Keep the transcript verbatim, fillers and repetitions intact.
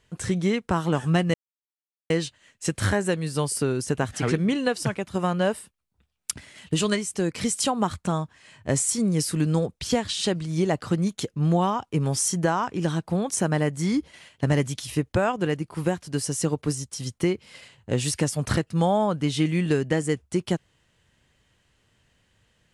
intrigués par leur manège. C'est très amusant ce, cet article. Ah oui. mille neuf cent quatre-vingt-neuf, le journaliste Christian Martin signe sous le nom Pierre Chablier la chronique « Moi et mon sida ». Il raconte sa maladie, la maladie qui fait peur, de la découverte de sa séropositivité jusqu'à son traitement des gélules d'A Z T.